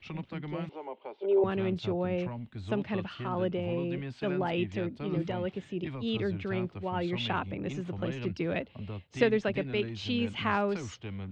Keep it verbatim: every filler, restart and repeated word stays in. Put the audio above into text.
you want to enjoy some kind of holiday delight or, you know, delicacy to eat or drink while you're shopping, this is the place to do it. So there's like a big cheese house